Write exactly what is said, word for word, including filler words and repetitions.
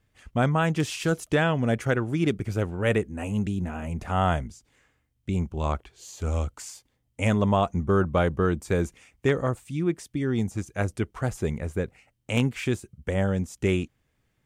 My mind just shuts down when I try to read it because I've read it ninety-nine times. Being blocked sucks. Anne Lamott in Bird by Bird says, there are few experiences as depressing as that anxious, barren state.